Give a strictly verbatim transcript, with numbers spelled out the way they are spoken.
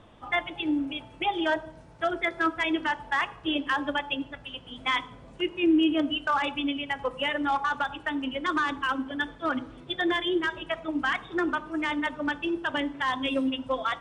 seventeen billion doses ng Sinovac vaccine ang dumating sa Pilipinas. fifteen million dito ay binili ng gobyerno habang isang milyon naman ang donasyon. Ito na rin ang ikatlong batch ng bakuna na dumating sa bansa ngayong linggo. At